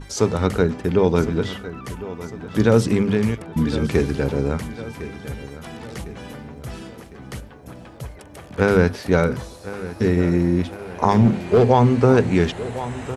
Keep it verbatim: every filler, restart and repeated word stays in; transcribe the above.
daha kaliteli olabilir. Biraz imreniyor bizim kedilere de. Evet ya, e, an, o anda yaş.